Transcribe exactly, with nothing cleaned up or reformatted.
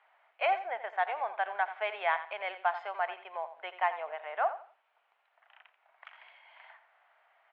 ¿Es necesario montar una feria en el paseo marítimo de Caño Guerrero?